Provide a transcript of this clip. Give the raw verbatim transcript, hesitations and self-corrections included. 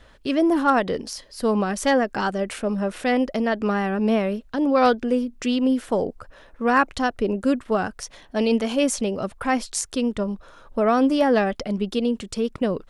Even the Hardens, so Marcella gathered from her friend and admirer Mary, unworldly, dreamy folk, wrapped up in good works and in the hastening of Christ's kingdom, were on the alert and beginning to take note.